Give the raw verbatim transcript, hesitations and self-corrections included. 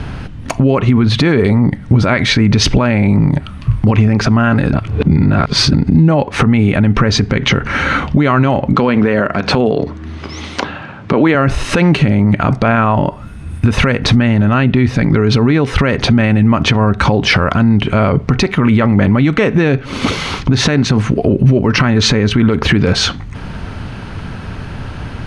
what he was doing was actually displaying what he thinks a man is. And that's not, for me, an impressive picture. We are not going there at all. But we are thinking about the threat to men, and I do think there is a real threat to men in much of our culture, and uh, particularly young men. Well, you'll get the the sense of w- what we're trying to say as we look through this.